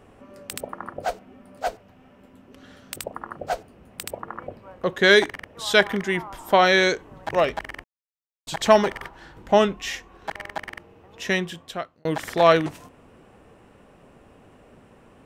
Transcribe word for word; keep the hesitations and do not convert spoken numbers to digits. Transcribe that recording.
Okay, secondary fire. Right. It's atomic punch. Change attack mode, fly with.